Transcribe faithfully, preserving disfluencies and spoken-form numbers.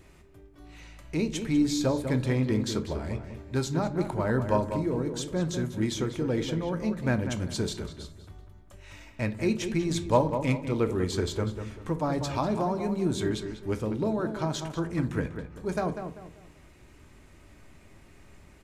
H P's self-contained ink supply does not require bulky or expensive recirculation or ink management systems. And H P's bulk ink delivery system provides high-volume users with a lower cost per imprint without